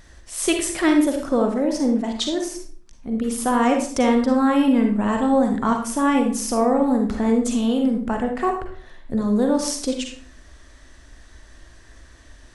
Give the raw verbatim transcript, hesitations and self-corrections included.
six kinds of clovers and vetches, and besides dandelion and rattle and oxeye and sorrel and plantain and buttercup, and a little stitch